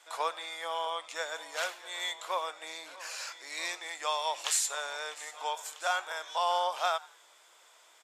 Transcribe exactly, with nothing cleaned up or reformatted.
کنی یا گریه می کنی، این یا حسین گفتن ما هم